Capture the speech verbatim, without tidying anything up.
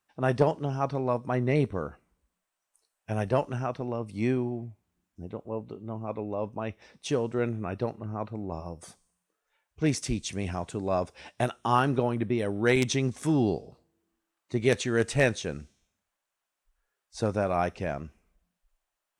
And I don't know how to love my neighbor. And I don't know how to love you. And I don't know how to love my children. And I don't know how to love. Please teach me how to love. And I'm going to be a raging fool to get your attention so that I can